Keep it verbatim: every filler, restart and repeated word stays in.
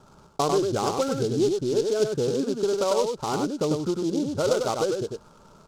અમે જ્યાં પણ જઈએ છીએ ત્યાં શહેરી વિક્રેતાઓ સ્થાનિક સંસ્કૃતિની ઝલક આપે છે.